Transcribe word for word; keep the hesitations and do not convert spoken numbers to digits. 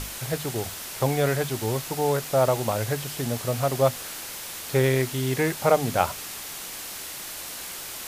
해주고 격려를 해주고 수고했다라고 말을 해줄 수 있는 그런 하루가 되기를 바랍니다.